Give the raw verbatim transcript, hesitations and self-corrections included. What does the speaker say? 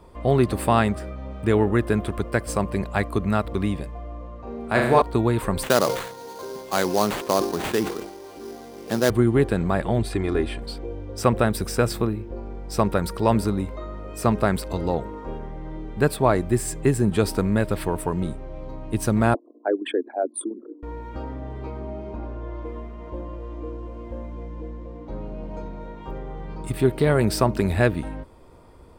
only to find they were written to protect something I could not believe in. I've walked away from setups I once thought were sacred, and I've rewritten my own simulations, sometimes successfully, sometimes clumsily, sometimes alone. That's why this isn't just a metaphor for me. It's a map I wish I'd had sooner. If you're carrying something heavy,